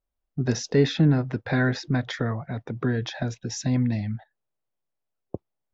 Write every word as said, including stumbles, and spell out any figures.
The station of the Paris Metro at the bridge has the same name.